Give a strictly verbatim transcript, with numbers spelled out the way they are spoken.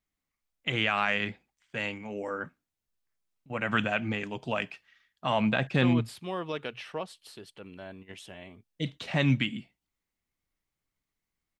A I thing or whatever that may look like. Um, that can. So it's more of like a trust system then, you're saying? It can be.